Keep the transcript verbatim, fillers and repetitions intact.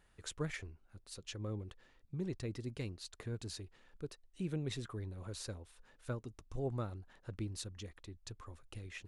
expression at such a moment militated against courtesy, but even Missus Greenow herself felt that the poor man had been subjected to provocation.